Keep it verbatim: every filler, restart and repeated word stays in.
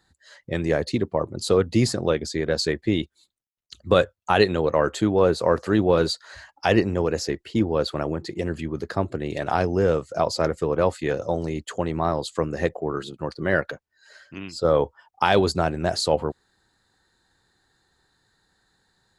in the I T department. So a decent legacy at S A P. But I didn't know what R two was, R three was. I didn't know what S A P was when I went to interview with the company. And I live outside of Philadelphia, only twenty miles from the headquarters of North America. Mm. So I was not in that software